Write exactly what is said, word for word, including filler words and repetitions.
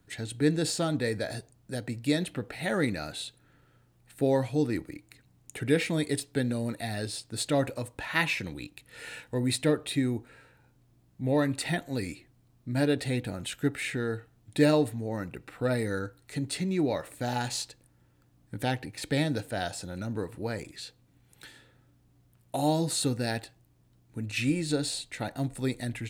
which has been the Sunday that, that begins preparing us for Holy Week. Traditionally, it's been known as the start of Passion Week, where we start to more intently meditate on Scripture, delve more into prayer, continue our fast, in fact, expand the fast in a number of ways. All so that when Jesus triumphantly enters